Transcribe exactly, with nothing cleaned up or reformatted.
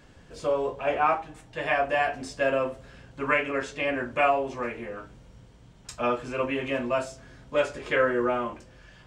So I opted to have that instead of the regular standard bells right here, because uh, it'll be, again, less less to carry around.